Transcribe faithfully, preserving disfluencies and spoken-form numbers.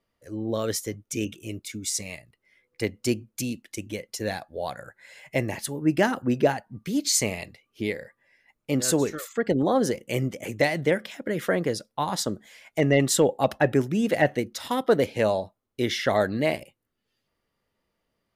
loves to dig into sand, to dig deep to get to that water. And that's what we got. We got beach sand here. And that's so it freaking loves it. And that their Cabernet Franc is awesome. And then so up, I believe at the top of the hill is Chardonnay.